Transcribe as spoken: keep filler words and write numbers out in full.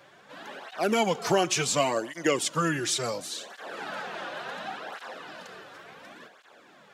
I know what crunches are. You can go screw yourselves.